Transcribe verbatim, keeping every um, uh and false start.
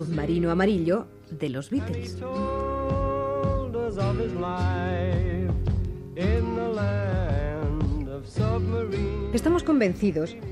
Submarino amarillo de los Beatles. Estamos convencidos